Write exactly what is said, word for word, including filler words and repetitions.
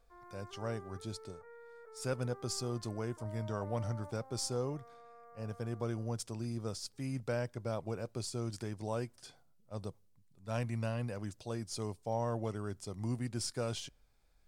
That's right. We're just uh, seven episodes away from getting to our one hundredth episode. And if anybody wants to leave us feedback about what episodes they've liked of the ninety-nine that we've played so far, whether it's a movie discussion,